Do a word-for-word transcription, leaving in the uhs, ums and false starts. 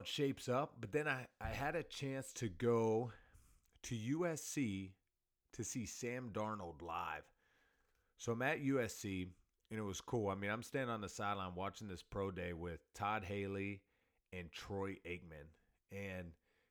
it shapes up. But then I, I had a chance to go to U S C to see Sam Darnold live. So I'm at U S C, and it was cool. I mean, I'm standing on the sideline watching this pro day with Todd Haley and Troy Aikman. And